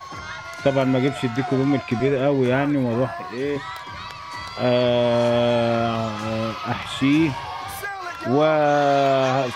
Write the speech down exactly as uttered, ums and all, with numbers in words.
طبعا ما اجيبش الديك روم الكبير قوي يعني، واروح ايه احشيه و